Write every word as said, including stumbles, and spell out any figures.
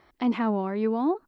And how are you all?